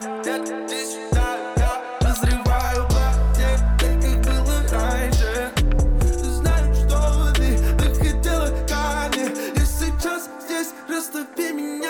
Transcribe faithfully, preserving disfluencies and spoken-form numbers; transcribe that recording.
Разрываю платье, так как было раньше. Знаю, что ты, ты хотела ко мне, и сейчас здесь растопи меня.